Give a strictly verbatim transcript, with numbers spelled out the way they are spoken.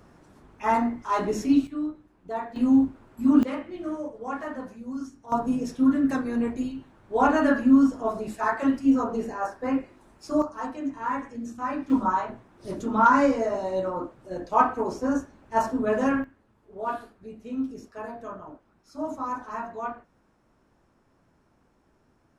And I beseech you that you, you let me know what are the views of the student community, what are the views of the faculties on this aspect, so I can add insight to my, uh, to my uh, you know, uh, thought process as to whether what we think is correct or not. So far I have got